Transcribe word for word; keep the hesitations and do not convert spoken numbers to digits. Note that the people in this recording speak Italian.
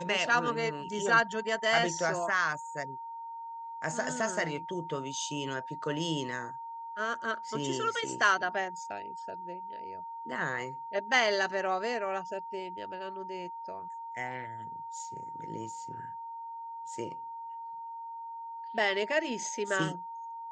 Beh, Diciamo che il mm, io disagio di abito a adesso. Sassari. A Sa- Sassari è Mm, tutto vicino, è piccolina. ah, ah, non ci Sì, sono mai sì, stata, sì. pensa, in Sardegna io. Dai, È bella però, vero la Sardegna, me l'hanno detto. eh, sì, bellissima. Sì, Bene, carissima. sì.